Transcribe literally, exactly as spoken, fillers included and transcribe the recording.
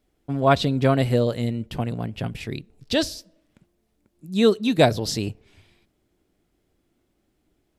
from watching Jonah Hill in twenty-one Jump Street. Just, you you guys will see.